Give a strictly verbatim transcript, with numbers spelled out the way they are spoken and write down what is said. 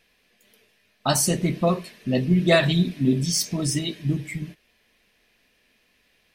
À cette époque, la Bulgarie ne disposait d'aucune